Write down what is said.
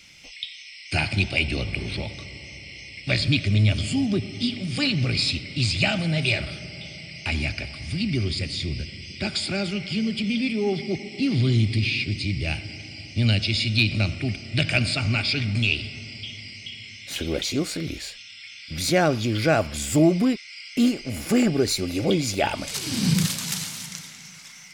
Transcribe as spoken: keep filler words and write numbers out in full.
Так не пойдет, дружок. Возьми-ка меня в зубы и выброси из ямы наверх. А я как выберусь отсюда, так сразу кину тебе веревку и вытащу тебя. Иначе сидеть нам тут до конца наших дней. Согласился лис, взял ежа в зубы и выбросил его из ямы.